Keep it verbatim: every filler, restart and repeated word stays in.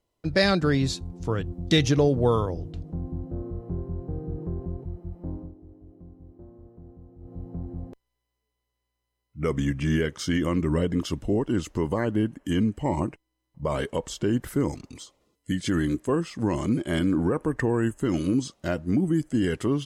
and boundaries for a digital world. W G X C underwriting support is provided in part by Upstate Films, featuring first-run and repertory films at movie theaters